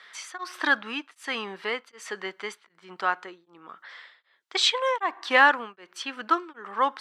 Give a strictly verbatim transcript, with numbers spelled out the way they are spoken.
ți s-au străduit să învețe să deteste din toată inima. Deși nu era chiar un bețiv, domnul Rob